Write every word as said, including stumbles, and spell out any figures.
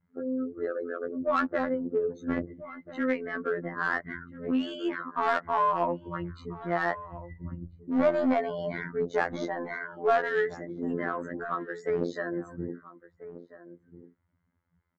when you really, really want that engagement, to remember that we are all going to get many, many rejection letters and emails and conversations.